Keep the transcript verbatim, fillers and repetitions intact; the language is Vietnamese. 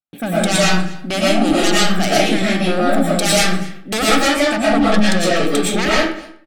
phần trăm đến mười lăm phẩy hai mươi bốn phần trăm đối với các tấm bông năng lượng của Trung Quốc.